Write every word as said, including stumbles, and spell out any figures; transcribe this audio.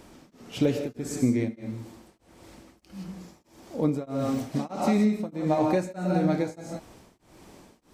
schlechte Pisten gehen. Unser Martin, von dem wir auch gestern, den wir gestern